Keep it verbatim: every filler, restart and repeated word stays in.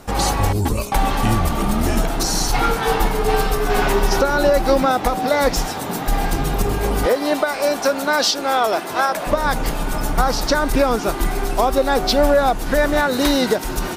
Stanley Aguma perplexed. Enyimba International are back as champions of the Nigeria Premier League.